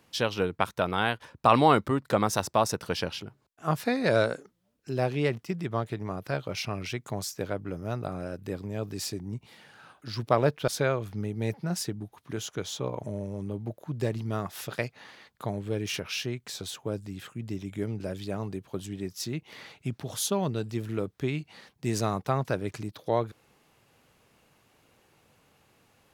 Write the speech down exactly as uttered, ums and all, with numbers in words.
recherche de partenaires. Parle-moi un peu de comment ça se passe, cette recherche-là. En fait, euh, la réalité des banques alimentaires a changé considérablement dans la dernière décennie. Je vous parlais de tout ça, mais maintenant, c'est beaucoup plus que ça. On a beaucoup d'aliments frais qu'on veut aller chercher, que ce soit des fruits, des légumes, de la viande, des produits laitiers. Et pour ça, on a développé des ententes avec les trois